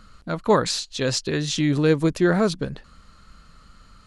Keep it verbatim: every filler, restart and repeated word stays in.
Of course, just as you live with your husband.